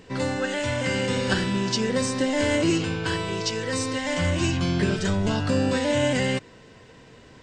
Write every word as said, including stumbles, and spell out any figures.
I need you to stay. I need you to stay. Girl, don't walk away.